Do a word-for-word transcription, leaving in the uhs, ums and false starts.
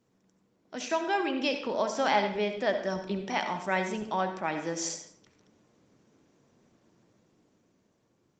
A stronger ringgit could also elevate the impact of rising oil prices.